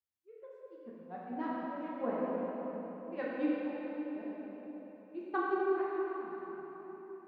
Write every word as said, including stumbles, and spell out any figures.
You can speak of her in that brave way. It would be a beautiful picture. Be something to catch the eye.